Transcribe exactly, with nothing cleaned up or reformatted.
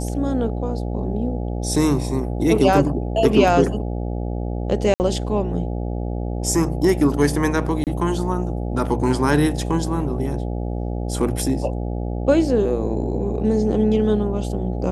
semana quase para o miúdo. Sim, sim. E aquilo, Aliás, e aquilo aliás, depois... até elas comem. Sim, e aquilo depois também dá para ir congelando. Dá para congelar e ir descongelando, aliás. Se for preciso. Pois, eu- mas a minha irmã não gosta muito de